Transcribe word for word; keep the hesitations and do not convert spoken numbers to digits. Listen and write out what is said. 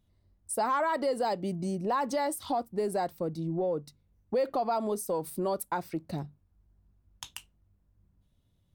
Sahara Desert be the largest hot desert for the world wey cover most of North Africa.